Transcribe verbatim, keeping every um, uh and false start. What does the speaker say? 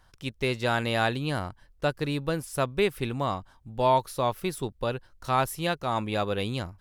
कीते जाने आह्‌लियां तकरीबन सब्भै फिल्मां बाक्स ऑफिस उप्पर खासियां कामयाब रेहियां।